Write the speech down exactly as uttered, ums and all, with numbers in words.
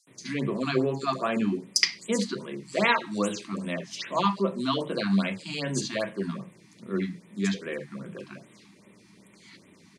dream. But when I woke up, I knew instantly that was from that chocolate melted on my hand this afternoon, or yesterday afternoon at that time.